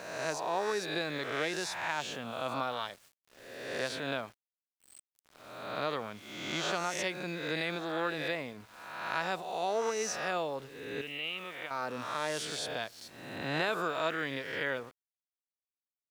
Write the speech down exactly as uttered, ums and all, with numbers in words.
has always been the greatest passion of my life? Yes or no? Another one. You shall not take the, the name of the Lord in vain. I have always held the name of God in highest respect, never uttering it carelessly.